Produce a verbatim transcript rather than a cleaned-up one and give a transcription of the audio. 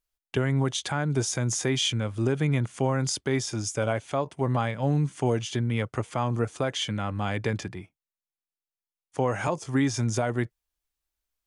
during which time the sensation of living in foreign spaces that I felt were my own forged in me a profound reflection on my identity. For health reasons I re-